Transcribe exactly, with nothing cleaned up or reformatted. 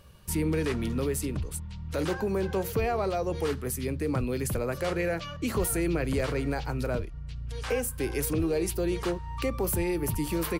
diciembre de mil novecientos. Tal documento fue avalado por el presidente Manuel Estrada Cabrera y José María Reina Andrade. Este es un lugar histórico que posee vestigios de